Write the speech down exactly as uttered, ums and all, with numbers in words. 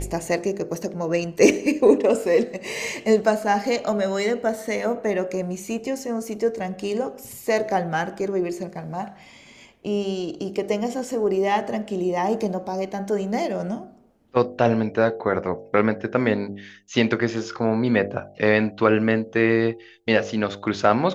está cerca y que cuesta como veinte euros el, el pasaje, o me voy de paseo, pero que mi sitio sea un sitio tranquilo, cerca al mar, quiero vivir cerca al mar, y, y que tenga esa seguridad, tranquilidad y que no pague tanto dinero, ¿no? Totalmente de acuerdo. Realmente también siento que esa es como mi meta. Eventualmente, mira, si nos cruzamos,